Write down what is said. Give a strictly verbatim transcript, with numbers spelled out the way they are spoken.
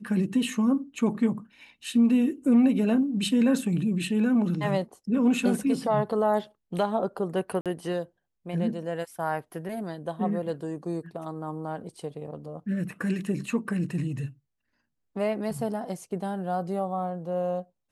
kalite şu an çok yok. Şimdi önüne gelen bir şeyler söylüyor, bir şeyler mırıldıyor Evet. ve onu şarkı Eski yapıyor. şarkılar daha akılda kalıcı Evet, melodilere sahipti, değil mi? Daha evet, böyle duygu yüklü anlamlar içeriyordu. evet, kaliteli, çok kaliteliydi. Ve mesela eskiden radyo vardı.